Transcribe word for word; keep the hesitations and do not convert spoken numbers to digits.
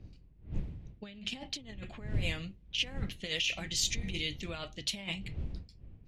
When kept in an aquarium, cherubfish are distributed throughout the tank.